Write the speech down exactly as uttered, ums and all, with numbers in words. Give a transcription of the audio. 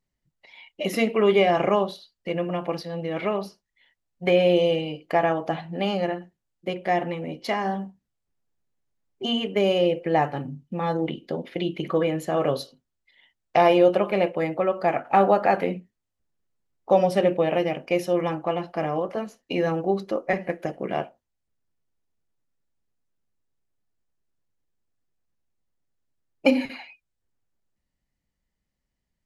Eso incluye arroz, tiene una porción de arroz, de caraotas negras, de carne mechada y de plátano madurito, fritico, bien sabroso. Hay otro que le pueden colocar aguacate, como se le puede rallar queso blanco a las caraotas y da un gusto espectacular.